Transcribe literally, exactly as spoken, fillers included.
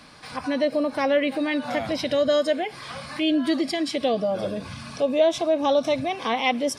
আপনাদের কোনো colour recommend থাকলে সেটাও দেওয়া যাবে, প্রিন্ট যদি চান সেটাও দেওয়া যাবে। তো ভিউয়ার সবাই ভালো থাকবেন। আর অ্যাড্রেস